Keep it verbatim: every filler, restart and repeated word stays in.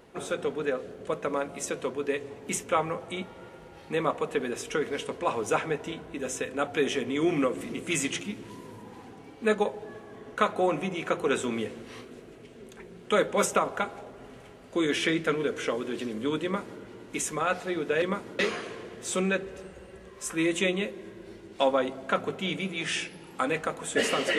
Sve to bude potaman i sve to bude ispravno i nema potrebe da se čovjek nešto plaho zahmeti i da se napreže ni umno, ni fizički, nego kako on vidi i kako razumije. To je postavka koju je šeitan ulepšao određenim ljudima i smatraju da ima sunnet slijeđenje ovaj, kako ti vidiš, a ne kako su islamski